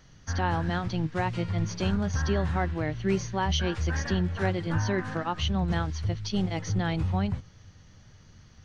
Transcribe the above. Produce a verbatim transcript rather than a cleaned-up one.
style mounting bracket and stainless steel hardware three slash eight sixteen threaded insert for optional mounts fifteen by nine point